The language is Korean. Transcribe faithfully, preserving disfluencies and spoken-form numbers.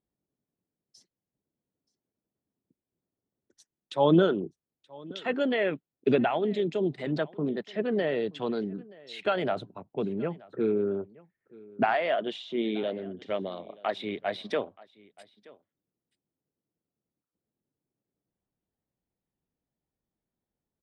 저는 최근에 이게 나온 지는 좀 된 작품인데 최근에 저는 시간이 나서 봤거든요. 그 나의 아저씨라는 드라마 아시 아시죠?